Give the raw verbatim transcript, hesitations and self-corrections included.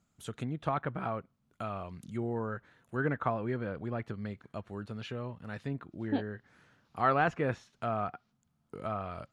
so can you talk about um, your, we're going to call it, we have a, we like to make up words on the show. And I think we're, our last guest, uh, uh,